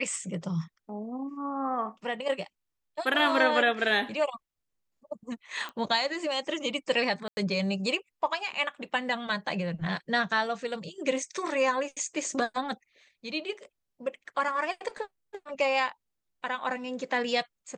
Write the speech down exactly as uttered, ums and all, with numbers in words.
Chris gitu. Oh. Pernah dengar gak? Pernah, oh, pernah, pernah, pernah. Jadi orang mukanya tuh simetris, jadi terlihat fotogenik. Jadi pokoknya enak dipandang mata gitu. Nah, nah kalau film Inggris tuh realistis banget. Jadi dia orang-orangnya tuh kayak orang-orang yang kita lihat